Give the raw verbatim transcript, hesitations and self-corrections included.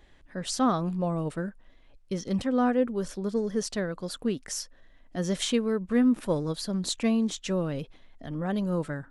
Her song, moreover, is interlarded with little hysterical squeaks, as if she were brimful of some strange joy and running over.